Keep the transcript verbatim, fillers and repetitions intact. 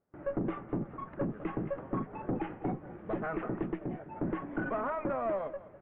Bajando. ¡Bajando!